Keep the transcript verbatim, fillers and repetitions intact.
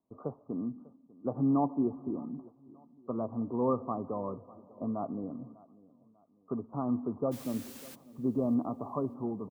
The Christian, let him not be ashamed, but let him glorify God in that name. For it is time for judgment to begin at the household of